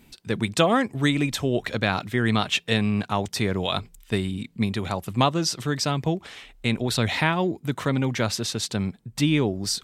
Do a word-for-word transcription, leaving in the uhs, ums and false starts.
that we don't really talk about very much in Aotearoa, the mental health of mothers, for example, and also how the criminal justice system deals